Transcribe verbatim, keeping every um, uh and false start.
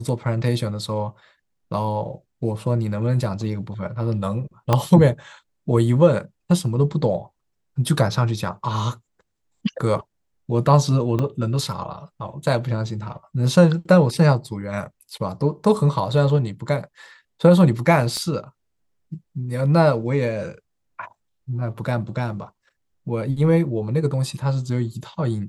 做 presentation 的时候，然后我说你能不能讲这一个部分？他说能。然后后面我一问，他什么都不懂，你就敢上去讲啊，哥，我当时我都人都傻了啊，我再也不相信他了。能剩，但我剩下组员是吧，都都很好。虽然说你不干，虽然说你不干事，你要那我也，哎那不干不干吧。我因为我们那个东西它是只有一套硬